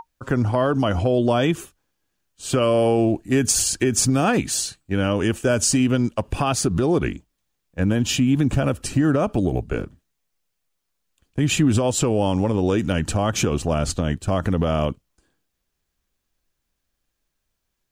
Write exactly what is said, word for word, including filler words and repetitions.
working hard my whole life. So it's it's nice, you know, if that's even a possibility. And then she even kind of teared up a little bit. I think she was also on one of the late night talk shows last night talking about